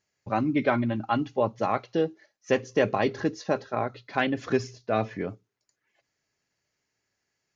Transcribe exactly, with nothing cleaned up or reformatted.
vorangegangenen Antwort sagte, setzt der Beitrittsvertrag keine Frist dafür.